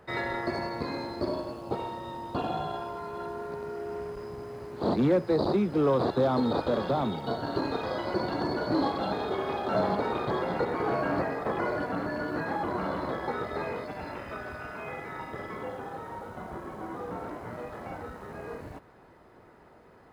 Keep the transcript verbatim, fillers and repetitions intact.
Siete siglos de Amsterdam.